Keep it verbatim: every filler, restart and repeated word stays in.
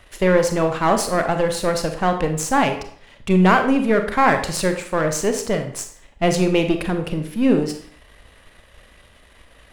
If there is no house or other source of help in sight, do not leave your car to search for assistance, as you may become confused